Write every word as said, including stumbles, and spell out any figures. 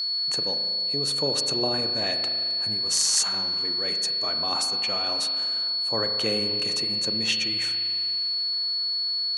He was forced to lie abed, and he was soundly rated by Master Giles for again getting into mischief.